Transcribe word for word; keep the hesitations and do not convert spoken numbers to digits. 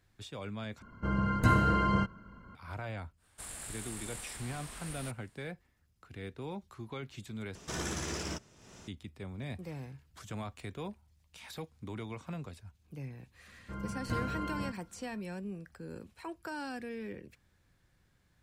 것이 얼마에 가... 알아야 그래도 우리가 중요한 판단을 할 때 그래도 그걸 기준으로 해서 있기 때문에 네. 부정확해도 계속 노력을 하는 거죠. 네. 사실 환경에 같이 하면 그 평가를